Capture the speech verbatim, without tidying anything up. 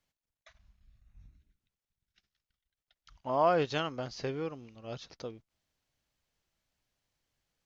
Hayır canım, ben seviyorum bunları. Açıl tabii.